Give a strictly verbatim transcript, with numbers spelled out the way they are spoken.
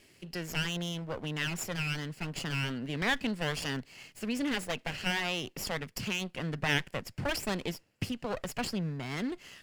designing what we now sit on and function on, the American version, so the reason it has like the high sort of tank in the back that's porcelain is people, especially men,